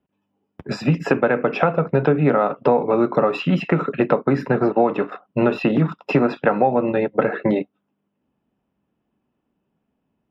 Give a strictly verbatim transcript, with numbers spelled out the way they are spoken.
Звідси бере початок недовіра до великоросійських літописних зводів, носіїв цілеспрямованої брехні.